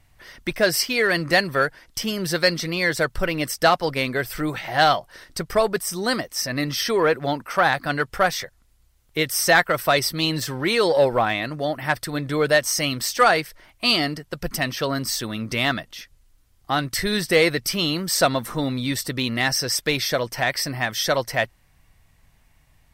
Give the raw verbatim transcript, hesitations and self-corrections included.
Because here in Denver, teams of engineers are putting its doppelganger through hell to probe its limits and ensure it won't crack under pressure. Its sacrifice means real Orion won't have to endure that same strife and the potential ensuing damage. On Tuesday, the team, some of whom used to be NASA space shuttle techs and have shuttle tattoos,